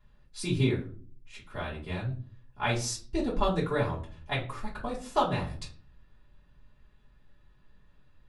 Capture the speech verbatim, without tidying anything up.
"See here," she cried again, "I spit upon the ground and crack my thumb at it."